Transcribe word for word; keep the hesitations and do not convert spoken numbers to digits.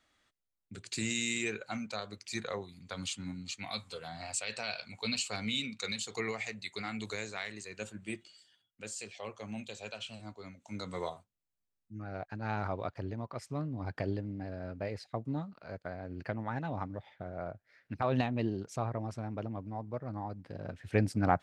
بكتير امتع بكتير قوي. انت مش مش مقدر يعني، ساعتها ما كناش فاهمين، كان نفسي كل واحد يكون عنده جهاز عالي زي ده في البيت. بس الحوار كان ممتع ساعتها عشان احنا كنا بنكون جنب بعض. ما انا هبقى اكلمك اصلا، وهكلم آه، باقي اصحابنا آه، اللي كانوا معانا، وهنروح آه، نحاول نعمل سهرة مثلا، بدل ما بنقعد بره نقعد آه، في فريندز نلعب